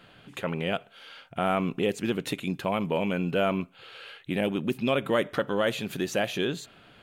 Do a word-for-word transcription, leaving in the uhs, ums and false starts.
coming out. Um, yeah, it's a bit of a ticking time bomb, and um, you know, with, with not a great preparation for this Ashes,